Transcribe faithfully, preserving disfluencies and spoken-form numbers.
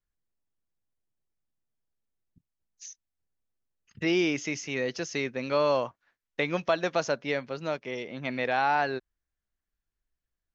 Sí, sí, sí, de hecho sí, tengo, tengo un par de pasatiempos, ¿no? Que en general